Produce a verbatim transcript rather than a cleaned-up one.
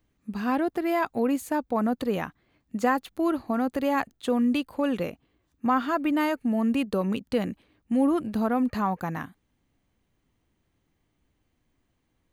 ᱵᱷᱟᱨᱚᱛ ᱨᱮᱭᱟᱜ ᱳᱲᱤᱥᱥᱟ ᱯᱚᱱᱚᱛ ᱨᱮᱭᱟᱜ ᱡᱟᱡᱽᱯᱩᱨ ᱦᱚᱱᱚᱛ ᱨᱮᱭᱟᱜ ᱪᱚᱱᱰᱤᱠᱷᱳᱞ ᱨᱮ ᱢᱟᱦᱟᱵᱤᱱᱟᱭᱚᱠ ᱢᱚᱱᱫᱤᱨ ᱫᱚ ᱢᱤᱫᱴᱟᱝ ᱢᱩᱬᱩᱫ ᱫᱷᱚᱨᱚᱢ ᱴᱷᱟᱣ ᱠᱟᱱᱟ ᱾